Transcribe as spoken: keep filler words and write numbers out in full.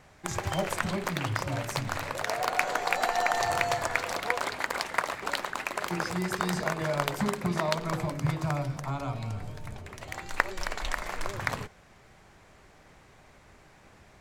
Ist trotz Rückenschmerzen. Und schließlich an der Zugposaune von Peter Adam.